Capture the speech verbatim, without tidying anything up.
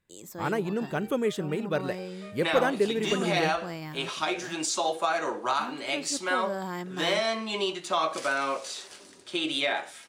ஆனா இன்னும் confirmation mail வரல. எப்பதான் டெலிவரி பண்ணுவீங்க? A hydrogen sulfide or rotten egg smell, then you need to talk about K D F.